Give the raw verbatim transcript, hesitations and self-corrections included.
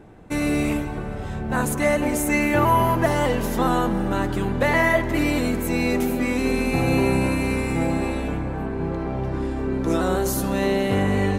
Parce qu'elle est une belle femme, avec une belle petite fille. Prends soin